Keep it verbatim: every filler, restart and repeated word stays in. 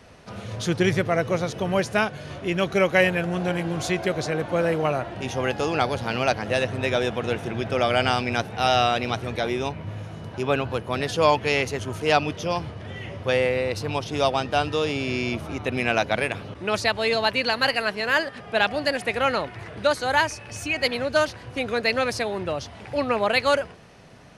se utilice para cosas como esta y no creo que haya en el mundo ningún sitio que se le pueda igualar. Y sobre todo una cosa, ¿no? La cantidad de gente que ha habido por todo el circuito, la gran animación que ha habido y bueno, pues con eso, aunque se sufría mucho, pues hemos ido aguantando y, y termina la carrera. No se ha podido batir la marca nacional, pero apunten este crono, dos horas, siete minutos, cincuenta y nueve segundos, un nuevo récord